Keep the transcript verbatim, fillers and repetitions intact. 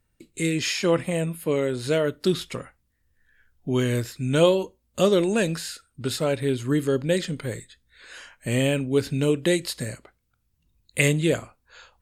is shorthand for Zarathustra, with no other links beside his Reverb Nation page, and with no date stamp. And yeah,